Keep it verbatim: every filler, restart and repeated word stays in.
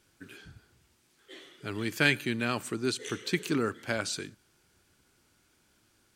And we thank you now for this particular passage.